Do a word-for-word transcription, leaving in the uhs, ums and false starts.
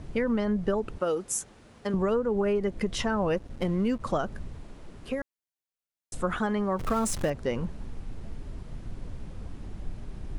Here men built boats and rowed away to Keechawik and Nukluk, carrying for hunting or prospecting.